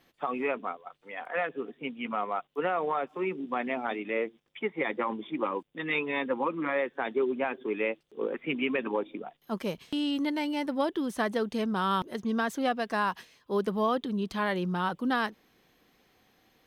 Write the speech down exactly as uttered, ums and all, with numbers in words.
ဆောင်ရွက်ပါပါခင်ဗျအဲ့ဒါဆိုအဆင်ပြေမှာပါဘုရားကစိုးရိမ်ပူပန်တဲ့ဟာတွေလည်းဖြစ်เสียအကြောင်းမရှိပါဘူးနှစ်နိုင်ငံသဘောတူထားတဲ့စာချုပ်အရဆိုလည်းအဆင်ပြေမဲ့သဘောရှိပါတယ်ဟုတ်ကဲ့ဒီနှစ်နိုင်ငံသဘောတူစာချုပ်ထဲမှာမြန်မာအစိုးရဘက်ကဟိုသဘောတူညီထားတာတွေမှာခုန